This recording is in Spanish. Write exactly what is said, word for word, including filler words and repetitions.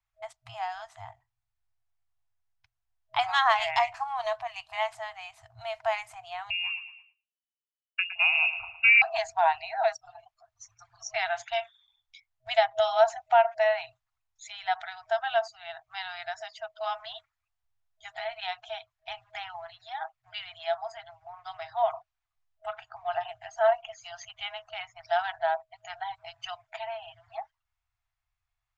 las piadosas. Es más, hay, hay como una película sobre eso. Me parecería... Y es válido, es válido. Si tú consideras que, mira, todo hace parte de, si la pregunta me la hubiera- me lo hubieras hecho tú a mí, yo te diría que en teoría viviríamos en un mundo mejor, porque como la gente sabe que sí o sí tienen que decir la verdad, entonces la gente, yo creería